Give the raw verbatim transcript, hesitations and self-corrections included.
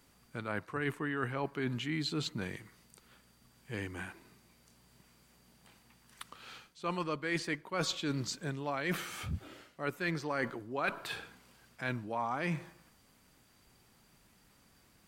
And I pray for your help in Jesus' name. Amen. Some of the basic questions in life are things like what and why.